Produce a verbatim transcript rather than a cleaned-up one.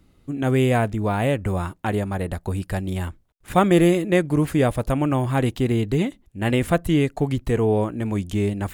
na wĩyathi wa endwa arĩa marenda kũhikania. Famĩrĩ nĩ ngurubu ya bata mũno harĩ kĩrĩndĩ na nĩ ĩbatiĩ kũgitĩrwo nĩ mũingĩ na